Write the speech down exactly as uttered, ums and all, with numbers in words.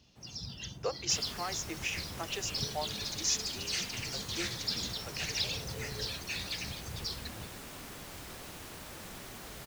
Don't be surprised if she touches upon this theme again and again.